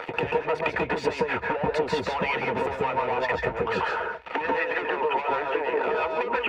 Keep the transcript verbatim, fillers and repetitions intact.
It must be good to see Walter spotting in here before my last couple of weeks.